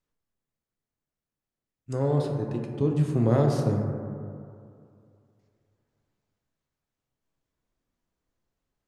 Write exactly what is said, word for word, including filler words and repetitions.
Nossa, detector de fumaça.